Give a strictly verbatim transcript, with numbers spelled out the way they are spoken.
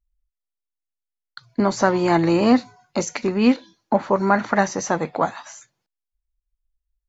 No sabía leer, escribir o formar frases adecuadas.